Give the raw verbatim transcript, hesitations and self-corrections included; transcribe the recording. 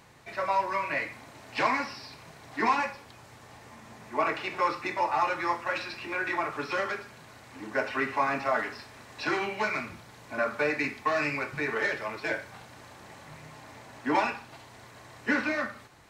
To Mulrooney. Jonas, you want it? You want to keep those people out of your precious community? You want to preserve it? You've got three fine targets. Two women and a baby burning with fever. Here, Jonas, here. You want it? Here, sir.